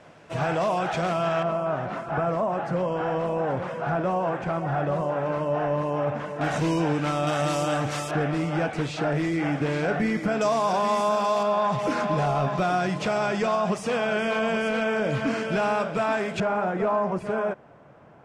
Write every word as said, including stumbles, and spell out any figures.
هلاکم برا تو، هلاکم هلاک میخونم به نیت شهید بی پناه. لبیک یا حسین، لبیک یا حسین.